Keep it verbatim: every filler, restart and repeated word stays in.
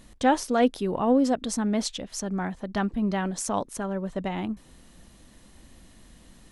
"Just like you, always up to some mischief," said Martha, dumping down a salt cellar with a bang.